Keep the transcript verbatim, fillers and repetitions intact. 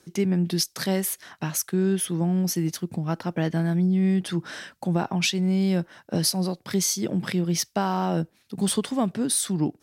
même de stress, parce que souvent, c'est des trucs qu'on rattrape à la dernière minute ou qu'on va enchaîner euh, sans ordre précis, on priorise pas. Euh, donc, on se retrouve un peu sous l'eau.